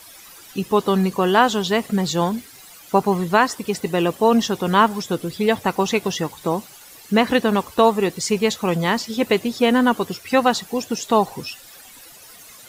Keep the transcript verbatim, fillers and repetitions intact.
Υπό τον Νικολά Ζωζέφ Μεζόν, που αποβιβάστηκε στην Πελοπόννησο τον Αύγουστο του χίλια οκτακόσια είκοσι οκτώ, μέχρι τον Οκτώβριο της ίδιας χρονιάς είχε πετύχει έναν από τους πιο βασικούς του στόχους.